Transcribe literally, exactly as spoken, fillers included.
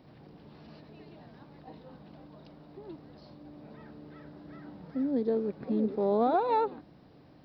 It really does look painful. Ah!